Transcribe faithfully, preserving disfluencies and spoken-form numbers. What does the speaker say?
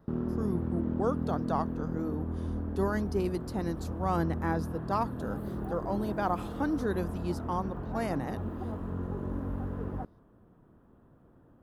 crew who worked on Doctor Who during David Tennant's run as the Doctor. There are only about a hundred of these on the planet.